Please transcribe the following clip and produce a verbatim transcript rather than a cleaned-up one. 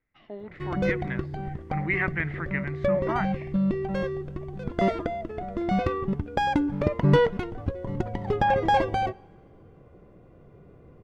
hold forgiveness when we have been forgiven so much?